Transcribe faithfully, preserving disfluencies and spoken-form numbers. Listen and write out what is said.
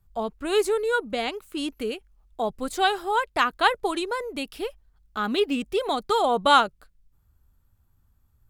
অপ্রয়োজনীয় ব্যাঙ্ক ফিতে অপচয় হওয়া টাকার পরিমাণ দেখে আমি রীতিমতো অবাক!